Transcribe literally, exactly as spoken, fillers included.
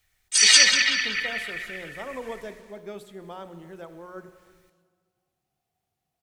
It says if we confess our sins. I don't know what that what goes through your mind when you hear that word.